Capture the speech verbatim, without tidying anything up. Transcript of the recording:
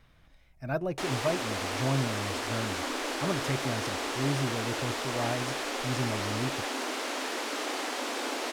And I'd like to invite you to join me on this journey. I'm going to take you on some crazy roller coaster rides using my unique